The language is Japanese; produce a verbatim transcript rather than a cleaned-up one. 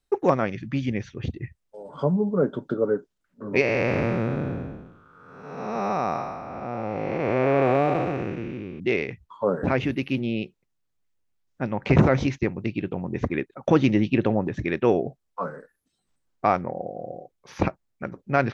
よくはないんです、ビジネスとして。半分ぐらい取ってかれるの。えー、で、はい、最終的にあの決算システムもできると思うんですけれど、個人でできると思うんですけれど、はい、あのさな、なんで